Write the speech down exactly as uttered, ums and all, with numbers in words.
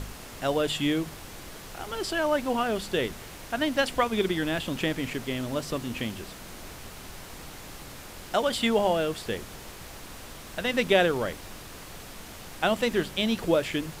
L S U. I'm going to say I like Ohio State. I think that's probably going to be your national championship game unless something changes. L S U, Ohio State. I think they got it right. I don't think there's any question